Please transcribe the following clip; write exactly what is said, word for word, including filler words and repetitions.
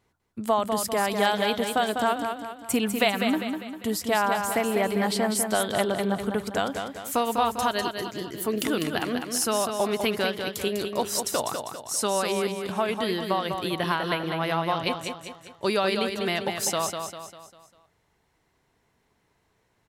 vad du ska göra i ditt företag, till vem du ska sälja dina tjänster eller dina produkter. För att bara ta det från grunden, så om vi tänker kring oss två, så är ju, har ju du varit i det här längre än vad jag har varit. Och jag är lite mer också